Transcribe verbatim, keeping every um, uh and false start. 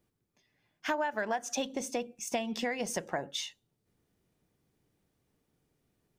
However, let's take the stay, staying curious approach.